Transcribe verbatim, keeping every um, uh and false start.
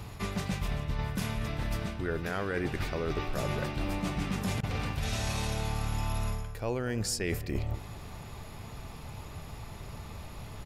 We are now ready to color the project. Coloring safety.